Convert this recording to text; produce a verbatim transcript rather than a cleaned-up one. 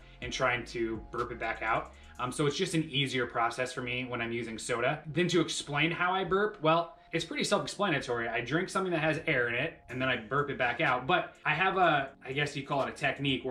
and trying to burp it back out. Um, so it's just an easier process for me when I'm using soda. Then to explain how I burp, well, it's pretty self-explanatory. I drink something that has air in it and then I burp it back out. But I have a, I guess you call it a technique,